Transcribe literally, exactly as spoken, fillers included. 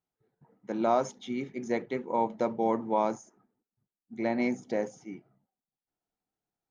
The last chief executive of the board was Glenys Stacey.